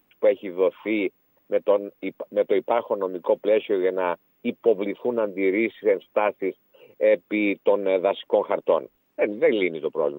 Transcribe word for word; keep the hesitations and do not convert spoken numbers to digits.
που έχει δοθεί με, τον, με το υπάρχον νομικό πλαίσιο για να υποβληθούν αντιρρήσεις, ενστάσεις επί των δασικών χαρτών. Δεν, δεν λύνει το πρόβλημα.